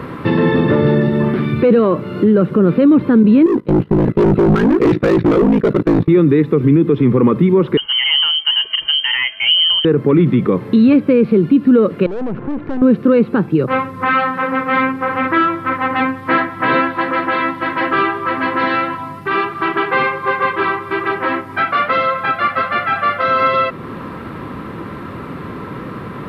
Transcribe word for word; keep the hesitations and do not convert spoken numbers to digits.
Pero, ¿los conocemos también en su vertiente humana? Esta es la única pretensión de estos minutos informativos que... ser político. Y este es el título que le hemos puesto a nuestro espacio.